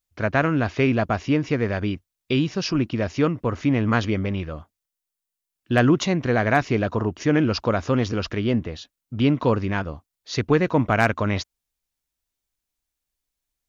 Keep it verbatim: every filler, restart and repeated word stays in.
trataron la fe y la paciencia de David, e hizo su liquidación por fin el más bienvenido. La lucha entre la gracia y la corrupción en los corazones de los creyentes, bien coordinado, se puede comparar con esta.